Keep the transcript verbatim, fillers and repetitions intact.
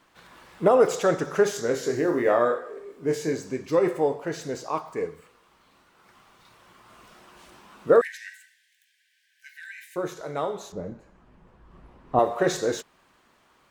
Now let's turn to Christmas. So here we are. This is the joyful Christmas octave. Very joyful. The very first announcement of Christmas